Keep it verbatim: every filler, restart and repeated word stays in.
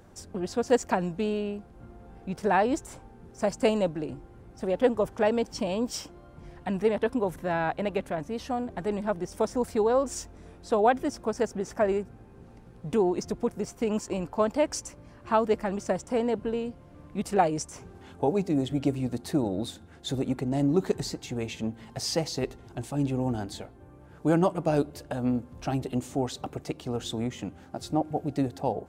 Resources can be utilized sustainably. So we are talking of climate change, and then we are talking of the energy transition, and then we have these fossil fuels. So what this courses basically do is to put these things in context, how they can be sustainably utilized. What we do is we give you the tools so that you can then look at the situation, assess it, and find your own answer. We are not about um, trying to enforce a particular solution. That's not what we do at all.